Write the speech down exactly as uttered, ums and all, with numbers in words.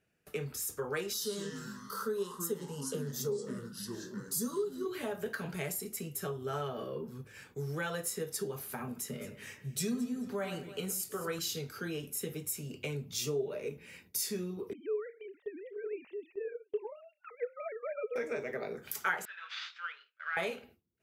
inspiration, creativity, and joy. Do you have the capacity to love relative to a fountain? Do you bring inspiration, creativity, and joy to your relationship? All right, so no stream, right?